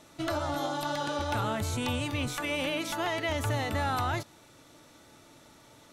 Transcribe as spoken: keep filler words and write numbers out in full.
काशी विश्वेश्वर सदा